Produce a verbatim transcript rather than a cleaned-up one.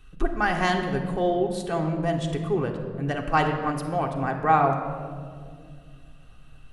I put my hand to the cold stone bench to cool it, and then applied it once more to my brow.